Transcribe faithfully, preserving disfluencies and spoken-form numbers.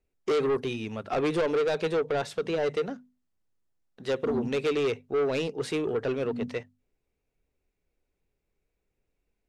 एक रोटी की कीमत। अभी जो अमेरिका के जो उपराष्ट्रपति आए थे ना जयपुर घूमने के लिए, वो वहीं उसी होटल में रुके थे।